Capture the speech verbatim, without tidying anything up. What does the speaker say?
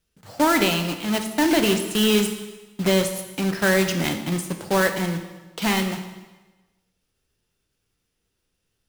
supporting, and if somebody sees this encouragement and support and can